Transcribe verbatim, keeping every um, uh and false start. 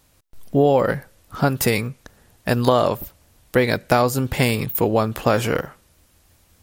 War, hunting, and love bring a thousand pain for one pleasure.